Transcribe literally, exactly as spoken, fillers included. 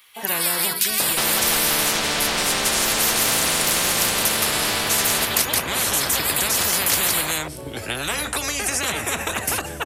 Tra la leuk om hier te zijn.